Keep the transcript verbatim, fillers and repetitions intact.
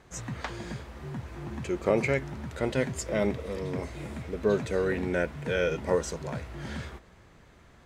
two contract contacts and a laboratory net uh, power supply.